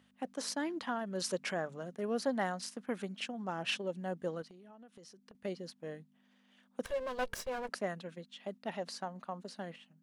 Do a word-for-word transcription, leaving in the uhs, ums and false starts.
At the same time as the traveller, there was announced the Provincial Marshal of Nobility on a visit to Petersburg, with whom Alexey Alexandrovitch had to have some conversation.